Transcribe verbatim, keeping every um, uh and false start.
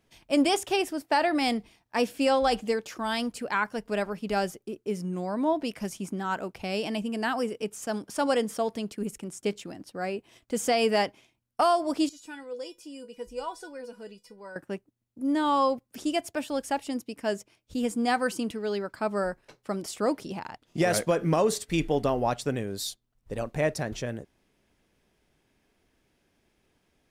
In this case with Fetterman, I feel like they're trying to act like whatever he does is normal because he's not okay. And I think in that way, it's some somewhat insulting to his constituents, right? To say that, oh, well, he's just trying to relate to you because he also wears a hoodie to work. Like, no, he gets special exceptions because he has never seemed to really recover from the stroke he had. Yes, right. But most people don't watch the news. They don't pay attention.